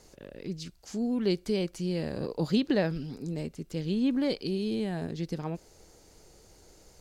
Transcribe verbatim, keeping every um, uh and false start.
Et du coup, l'été a été euh, horrible, il a été terrible et euh, j'étais vraiment